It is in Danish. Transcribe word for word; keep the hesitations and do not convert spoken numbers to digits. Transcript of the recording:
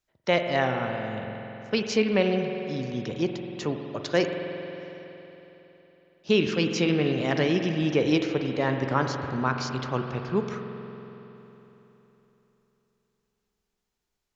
Der er fri tilmelding i Liga et, to og tre. Helt fri tilmelding er der ikke i Liga et, fordi der er en begrænsning på maks et hold per klub.